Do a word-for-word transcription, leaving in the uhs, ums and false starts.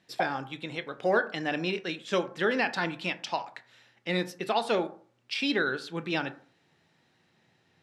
is found, you can hit report and then immediately, so during that time you can't talk. And it's it's also, cheaters would be on a